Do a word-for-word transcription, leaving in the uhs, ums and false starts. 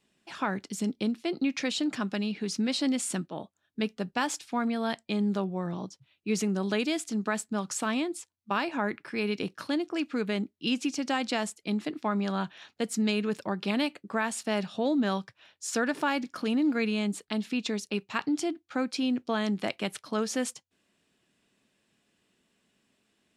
Heart is an infant nutrition company whose mission is simple: make the best formula in the world. Using the latest in breast milk science, ByHeart created a clinically proven, easy-to-digest infant formula that's made with organic, grass-fed whole milk, certified clean ingredients, and features a patented protein blend that gets closest